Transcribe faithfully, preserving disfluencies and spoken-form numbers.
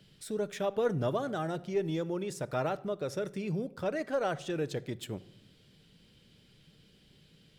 સુરક્ષા પર નવા નાણાકીય નિયમોની સકારાત્મક અસરથી હું ખરેખર આશ્ચર્યચકિત છું.